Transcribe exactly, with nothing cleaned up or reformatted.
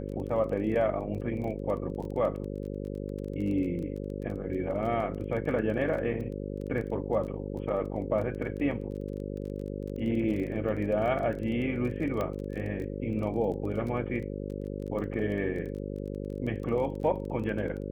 usa batería a un ritmo cuatro por cuatro. Y en realidad, tú sabes que la llanera es tres por cuatro, o sea, compás de tres tiempos. Y en realidad allí Luis Silva eh, innovó, pudiéramos decir, porque mezcló pop con llanera.